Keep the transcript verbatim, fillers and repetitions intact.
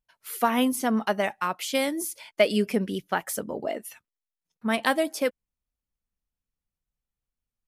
find some other options that you can be flexible with. My other tip